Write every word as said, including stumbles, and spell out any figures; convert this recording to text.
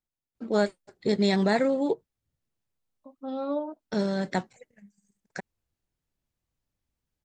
buat ini yang baru. Oh. Uh, tapi